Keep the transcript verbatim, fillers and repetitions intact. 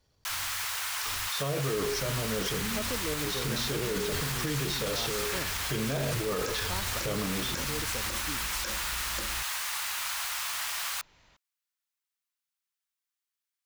Cyberfeminism is considered a predecessor to networked feminism.